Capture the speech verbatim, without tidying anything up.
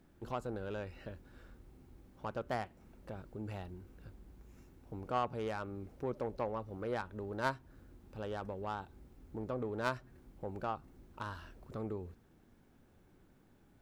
ข้อเสนอเลยหอแต๋วแตกกับคุณแผนครับผมก็พยายามพูดตรงๆว่าผมไม่อยากดูนะภรรยาบอกว่ามึงต้องดูนะผมก็อ่ากูต้องดู